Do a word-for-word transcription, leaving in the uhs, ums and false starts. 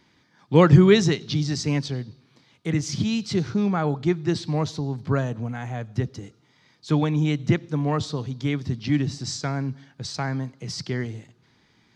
Lord, who is it? Jesus answered, it is he to whom I will give this morsel of bread when I have dipped it. So when he had dipped the morsel, he gave it to Judas, the son of Simon Iscariot.